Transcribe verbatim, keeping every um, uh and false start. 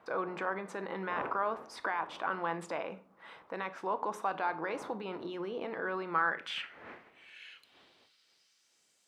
Odin Jorgensen and Matt Groth scratched on Wednesday. The next local sled dog race will be in Ely in early March.